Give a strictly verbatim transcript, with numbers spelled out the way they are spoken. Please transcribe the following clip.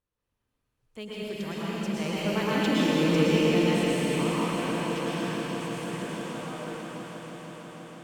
Thank you for joining me today for my interview with David.